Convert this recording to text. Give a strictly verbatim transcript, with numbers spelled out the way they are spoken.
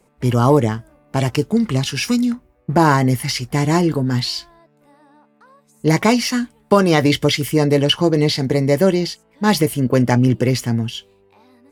Pero ahora, para que cumpla su sueño, va a necesitar algo más. La Caixa pone a disposición de los jóvenes emprendedores más de cincuenta mil préstamos.